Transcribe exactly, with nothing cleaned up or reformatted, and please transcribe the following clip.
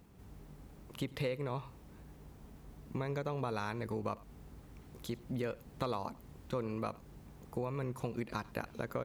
กิฟเทคเนาะมันก็ต้องบาลานซ์นะกูแบบกิฟเยอะตลอดจนแบบกูว่ามันคงอึดอัดอะแล้วก็